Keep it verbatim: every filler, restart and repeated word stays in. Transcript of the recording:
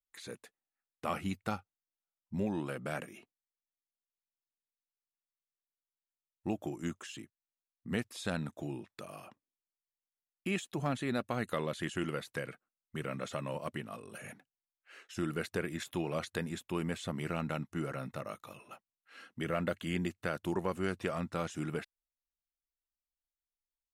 Kset, tahita, mulle väri. Luku yksi. Metsän kultaa. Istuhan siinä paikallasi, Sylvester, Miranda sanoo apinalleen. Sylvester istuu lasten istuimessa Mirandan pyörän tarakalla. Miranda kiinnittää turvavyöt ja antaa Sylvester